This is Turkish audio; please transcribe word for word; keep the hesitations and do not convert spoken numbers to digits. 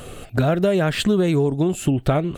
Garda yaşlı ve yorgun sultan